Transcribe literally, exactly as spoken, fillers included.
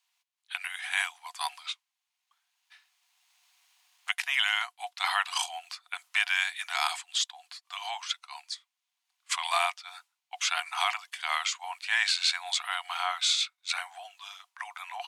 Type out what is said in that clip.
En nu heel wat anders. We knielen op de harde grond en bidden in de avondstond de Rozenkrans. Verlaten, op zijn harde kruis woont Jezus in ons arme huis. Zijn wonden bloeden nog